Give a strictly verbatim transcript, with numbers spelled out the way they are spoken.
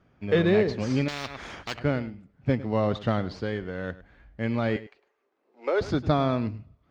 into it the is. next one. You know, I couldn't think of what I was trying to say there. And like most of the time,